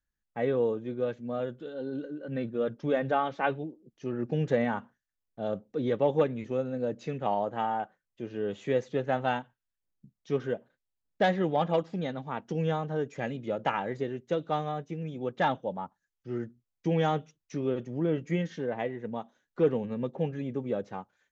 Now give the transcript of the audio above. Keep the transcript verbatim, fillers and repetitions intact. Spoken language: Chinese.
还有这个什么呃那个朱元璋杀功就是功臣呀，呃也包括你说的那个清朝，他就是削削三藩，就是，但是王朝初年的话，中央它的权力比较大，而且是将刚刚经历过战火嘛，就是中央这个无论是军事还是什么各种什么控制力都比较强。